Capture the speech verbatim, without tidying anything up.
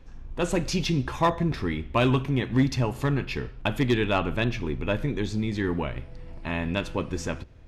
That's like teaching carpentry by looking at retail furniture. I figured it out eventually, but I think there's an easier way, and that's what this episode